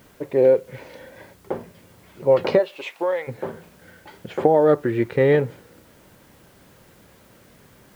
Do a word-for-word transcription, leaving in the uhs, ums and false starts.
Look at it. You want to catch the spring as far up as you can.